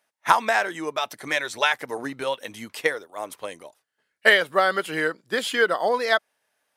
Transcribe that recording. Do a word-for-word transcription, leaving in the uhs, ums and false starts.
How mad are you about the Commanders' lack of a rebuild, and do you care that Ron's playing golf? Hey, it's Brian Mitchell here. This year, the only app